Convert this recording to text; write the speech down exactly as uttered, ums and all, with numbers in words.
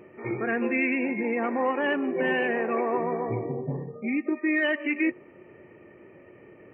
Prendí mi amor entero y tu pie chiquito